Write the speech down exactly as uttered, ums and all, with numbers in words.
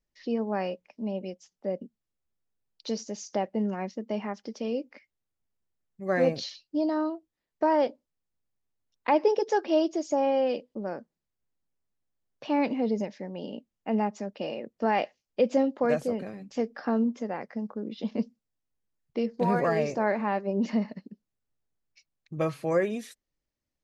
feel like maybe it's the just a step in life that they have to take. Right. Which, you know, but I think it's okay to say, look, parenthood isn't for me, and that's okay. But it's important okay. to come to that conclusion before right. you start having to. Before you